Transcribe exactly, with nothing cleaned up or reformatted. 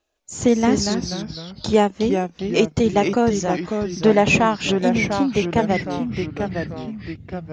C'est là ce qui avait été la cause de la charge inutile des cavaliers.